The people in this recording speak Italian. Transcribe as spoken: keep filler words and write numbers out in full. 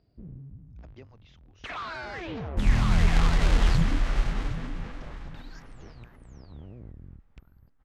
Abbiamo discusso.